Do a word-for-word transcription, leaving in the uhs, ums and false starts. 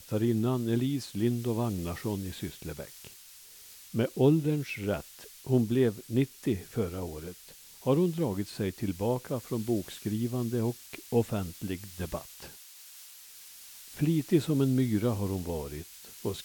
författarinnan Elise Lind Wagnarsson i Sysslebäck. Med ålderns rätt, hon blev nittio förra året, har hon dragit sig tillbaka från bokskrivande och offentlig debatt. Flitig som en myra har hon varit och